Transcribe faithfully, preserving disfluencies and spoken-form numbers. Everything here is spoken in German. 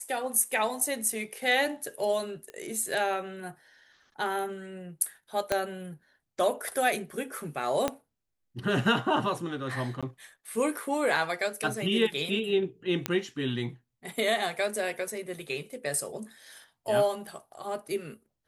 Ganz, ganz entzückend und ist, ähm, ähm, hat einen Doktor in Brückenbau. Was man nicht alles haben kann. Voll cool, aber ganz, ganz Ein intelligent. PhD in, in Bridge Building. Ja, ja, ganz, eine ganz eine intelligente Person Ja. und hat im